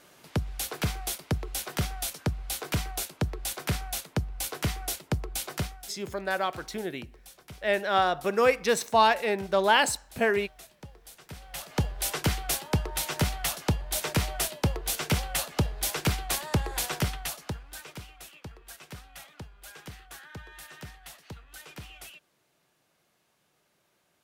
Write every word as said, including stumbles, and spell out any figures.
You from that opportunity. And uh, Benoit just fought in the last Paris.